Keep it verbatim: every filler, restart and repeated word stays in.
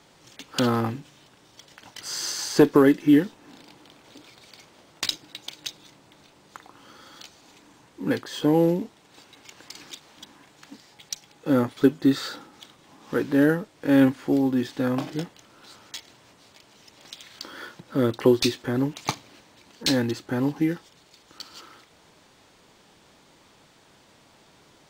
uh, separate here, like so. Uh, flip this right there and fold this down here. Uh, close this panel and this panel here.